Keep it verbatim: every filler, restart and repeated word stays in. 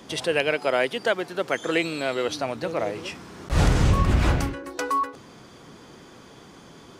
पच्चीसटा जगार कराई ता व्यतीत पेट्रोलिंग व्यवस्था कराई।